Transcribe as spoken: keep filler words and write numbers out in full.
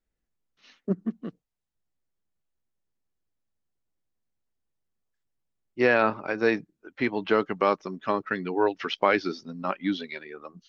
Yeah, I, they people joke about them conquering the world for spices and then not using any of them.